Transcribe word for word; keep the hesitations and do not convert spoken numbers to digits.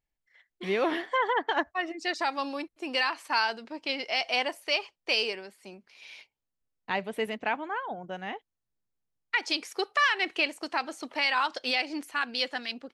viu? A gente achava muito engraçado, porque é- era certeiro, assim. Aí vocês entravam na onda, né? Ah, tinha que escutar, né? Porque ele escutava super alto. E a gente sabia também,